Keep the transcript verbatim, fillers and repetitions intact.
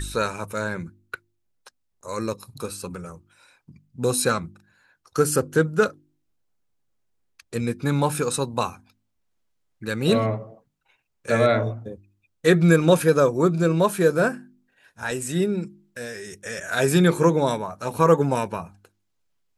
بص هفهمك. اقول لك القصه من الاول. بص يا عم، القصه بتبدا ان اتنين مافيا قصاد بعض. جميل. اه، آه تمام. ابن المافيا ده وابن المافيا ده عايزين آه آه عايزين يخرجوا مع بعض او خرجوا مع بعض.